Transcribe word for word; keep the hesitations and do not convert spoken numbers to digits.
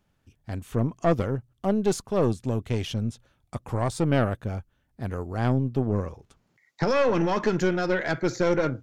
and from other undisclosed locations across America and around the world. Hello, and welcome to another episode of